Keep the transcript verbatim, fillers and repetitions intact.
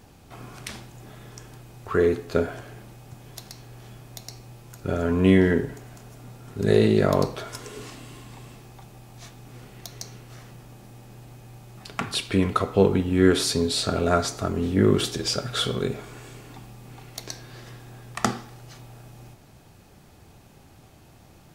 create a, a new layout. It's been a couple of years since I last time used this actually.